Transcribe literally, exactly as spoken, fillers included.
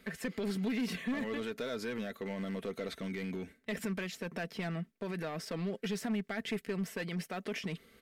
Chce povzbudiť. No, možno, že teraz je v nejakom motorkárskom gangu. Ja chcem prečítať Tatianu. Povedala som mu, že sa mi páči film sedem statočných.